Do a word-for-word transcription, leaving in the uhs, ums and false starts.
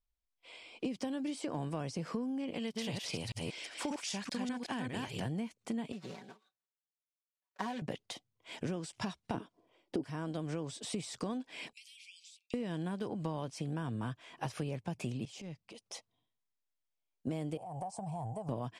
Utan att bry sig om vare sig hunger eller trötthet fortsatte hon att arbeta nätterna igenom. Albert, Rose pappa, tog hand om Rose syskon medan Rose bönade och bad sin mamma att få hjälpa till i köket. Men det enda som hände var